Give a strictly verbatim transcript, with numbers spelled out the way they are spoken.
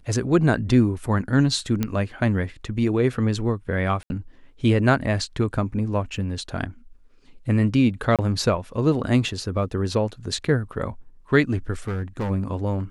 As it would not do for an earnest student like Heinrich to be away from his work very often, he had not asked to accompany Lottchen this time. And indeed Karl himself, a little anxious about the result of the scarecrow, greatly preferred going alone.